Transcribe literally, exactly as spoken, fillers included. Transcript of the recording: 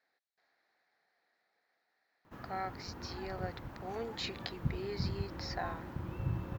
как сделать пончики без яйца